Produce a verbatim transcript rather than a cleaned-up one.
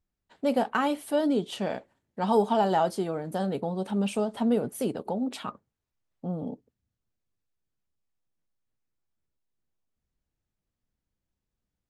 那个 iFurniture，然后我后来了解有人在那里工作，他们说他们有自己的工厂。嗯，